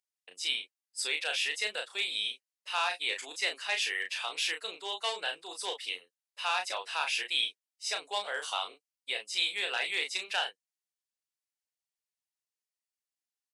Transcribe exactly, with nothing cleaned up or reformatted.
即随着时间的推移，他也逐渐开始尝试更多高难度作品。他脚踏实地，向光而行，演技越来越精湛。